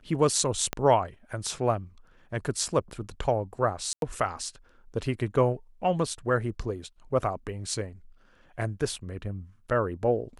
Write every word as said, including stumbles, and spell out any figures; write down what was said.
He was so spry and slim, and could slip through the tall grass so fast that he could go almost where he pleased without being seen, and this made him very bold.